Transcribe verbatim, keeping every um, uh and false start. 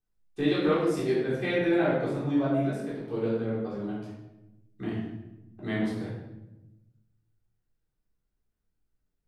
Sí, yo creo que sí. Es que deben haber cosas muy vanilas que tú podrías ver fácilmente. Me, me gusta.